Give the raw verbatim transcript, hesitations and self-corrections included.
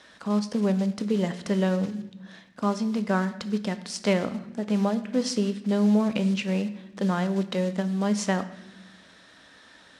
caused the women to be left alone, causing the guard to be kept still, that they might receive no more injury than I would do them myself.